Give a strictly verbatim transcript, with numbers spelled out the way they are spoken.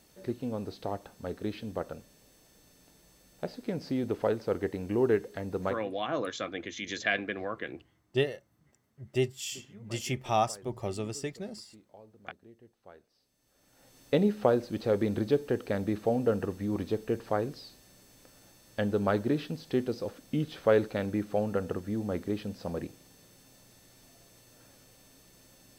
clicking on the Start Migration button. As you can see, the files are getting loaded and the for a while or something because she just hadn't been working. Did did she, did she pass because of a sickness? All the migrated files. Any files which have been rejected can be found under View Rejected Files, and the migration status of each file can be found under View Migration Summary.